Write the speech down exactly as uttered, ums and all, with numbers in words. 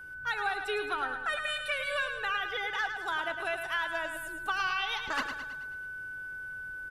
I went too far. I mean, can you imagine a platypus as a spy?